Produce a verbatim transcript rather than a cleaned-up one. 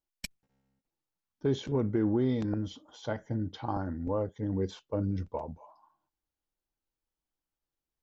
This would be Ween's second time working with SpongeBob.